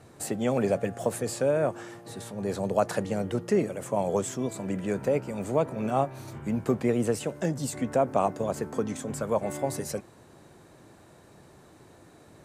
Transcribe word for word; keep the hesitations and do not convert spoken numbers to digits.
Les enseignants, on les appelle professeurs, ce sont des endroits très bien dotés, à la fois en ressources, en bibliothèques, et on voit qu'on a une paupérisation indiscutable par rapport à cette production de savoir en France. Et ça...